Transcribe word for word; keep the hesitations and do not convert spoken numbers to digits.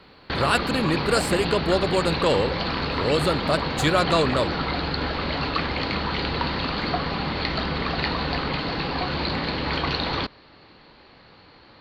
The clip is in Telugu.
రాత్రి నిద్ర సరిగ్గా పోకపోవడంతో రోజంతా చిరాగ్గా ఉన్నాం.